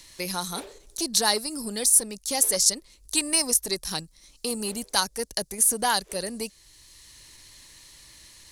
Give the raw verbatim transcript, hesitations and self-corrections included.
ਰਿਹਾ ਹਾਂ ਕੀ ਡਰਾਈਵਿੰਗ ਹੁਨਰ ਸਮੀਖਿਆ ਸੈਸ਼ਨ ਕਿੰਨੇ ਵਿਸਤ੍ਰਿਤ ਹਨ। ਇਹ ਮੇਰੀ ਤਾਕਤ ਅਤੇ ਸੁਧਾਰ ਕਰਨ ਦੇ